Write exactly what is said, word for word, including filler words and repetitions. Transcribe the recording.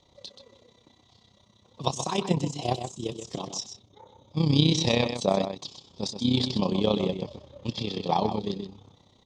Was sagt denn dein Herz jetzt gerade? Mein Herz sagt, dass ich Maria liebe und ihre Glauben will.